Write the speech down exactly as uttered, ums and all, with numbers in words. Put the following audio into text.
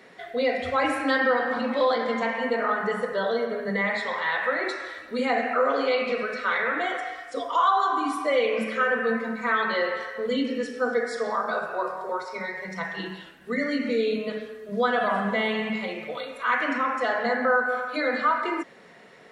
We have twice the number of people in Kentucky that are on disability than the national average. We have an early age of retirement. So all of these things, kind of when compounded, lead to this perfect storm of workforce here in Kentucky really being one of our main pain points. I can talk to a member here in Hopkins